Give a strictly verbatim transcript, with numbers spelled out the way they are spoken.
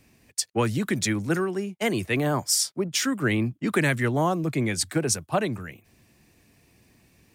Well, you can do literally anything else. With TruGreen, you can have your lawn looking as good as a putting green